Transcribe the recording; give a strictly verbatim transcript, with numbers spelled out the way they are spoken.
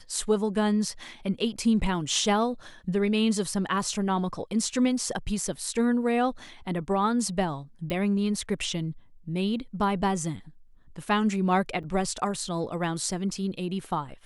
swivel guns, an eighteen pound shell, the remains of some astronomical instruments, a piece of stern rail, and a bronze bell bearing the inscription, "Made by Bazin." The foundry mark at Brest Arsenal around seventeen eighty-five.